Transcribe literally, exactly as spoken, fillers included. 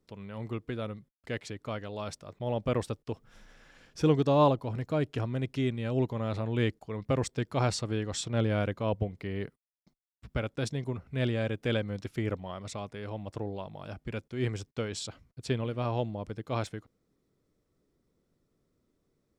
niin on kyllä pitänyt keksiä kaikenlaista. Et me ollaan perustettu, silloin kun tämä alkoi, niin kaikkihan meni kiinni ja ulkona ei saanut liikkua. Me perustettiin kahdessa viikossa neljä eri kaupunkia, periaatteessa niin kuin neljä eri telemyyntifirmaa, ja me saatiin hommat rullaamaan ja pidetty ihmiset töissä. Et siinä oli vähän hommaa, piti kahdessa viikossa